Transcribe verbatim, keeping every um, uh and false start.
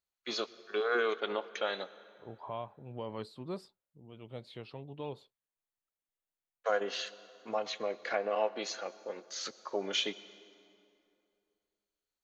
Wie so Flöhe oder noch kleiner. Oha, und woher weißt du das? Weil du kennst dich ja schon gut aus. Weil ich manchmal keine Manchmal keine Hobbys habe und komische